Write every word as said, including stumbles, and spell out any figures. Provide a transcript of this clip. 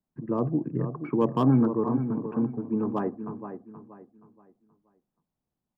Zbladł, jak przyłapany na gorącym uczynku winowajca.